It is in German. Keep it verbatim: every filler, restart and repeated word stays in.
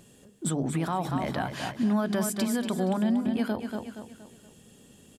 So wie Rauchmelder, nur dass diese Drohnen ihre